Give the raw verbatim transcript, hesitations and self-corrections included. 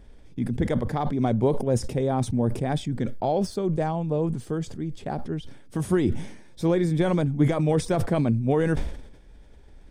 You can pick up a copy of my book, Less Chaos, More Cash. You can also download the first three chapters for free. So, ladies and gentlemen, we got more stuff coming, more interviews.